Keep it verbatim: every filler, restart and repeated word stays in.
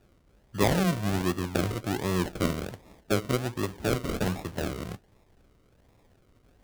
Daarom worden de lopen uitkomen, of om het in